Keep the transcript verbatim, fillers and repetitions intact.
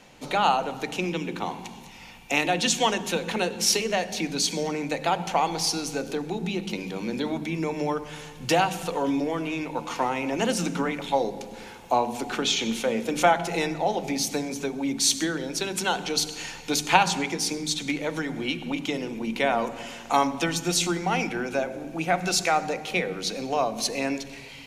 God of the kingdom to come. And I just wanted to kind of say that to you this morning, that God promises that there will be a kingdom and there will be no more death or mourning or crying. And that is the great hope of the Christian faith. In fact, in all of these things that we experience, and it's not just this past week, it seems to be every week, week in and week out, um, there's this reminder that we have this God that cares and loves, and